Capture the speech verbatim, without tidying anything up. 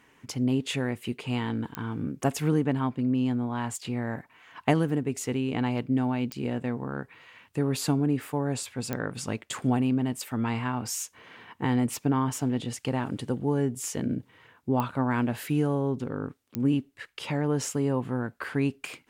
to nature if you can. Um, that's really been helping me in the last year. I live in a big city, and I had no idea there were there were so many forest preserves, like twenty minutes from my house. And it's been awesome to just get out into the woods and walk around a field or leap carelessly over a creek.